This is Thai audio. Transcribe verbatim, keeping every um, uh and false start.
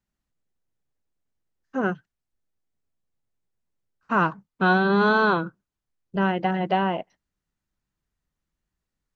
ค่ะค่ะอ่าได้ได้ได้